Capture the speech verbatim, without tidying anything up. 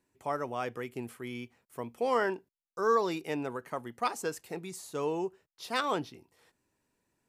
Part of why breaking free from porn early in the recovery process can be so challenging.